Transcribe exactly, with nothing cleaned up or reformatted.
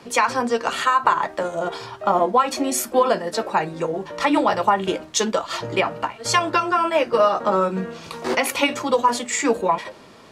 加上这个哈巴的呃 Whitening Squalane 的这款油，它用完的话脸真的很亮白。像刚刚那个嗯、呃、S K two 的话是去黄。